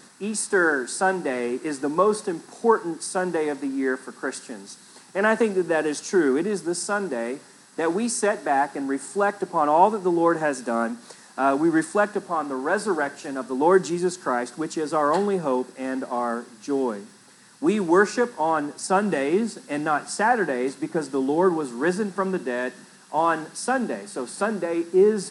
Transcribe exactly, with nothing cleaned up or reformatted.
Easter Sunday is the most important Sunday of the year for Christians. And I think that that is true. It is the Sunday that we set back and reflect upon all that the Lord has done. Uh, we reflect upon the resurrection of the Lord Jesus Christ, which is our only hope and our joy. We worship on Sundays and not Saturdays because the Lord was risen from the dead on Sunday. So Sunday is